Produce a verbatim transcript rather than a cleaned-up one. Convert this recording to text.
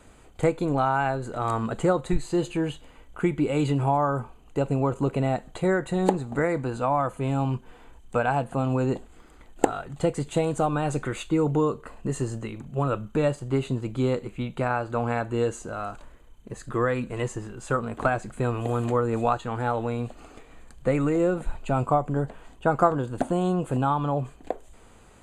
Taking Lives, um, A Tale of Two Sisters, creepy Asian horror, definitely worth looking at. Terror Toons, very bizarre film, but I had fun with it. Uh, Texas Chainsaw Massacre Steelbook. This is the one of the best editions to get. If you guys don't have this, uh, it's great, and this is certainly a classic film and one worthy of watching on Halloween. They Live, John Carpenter. John Carpenter's The Thing, phenomenal.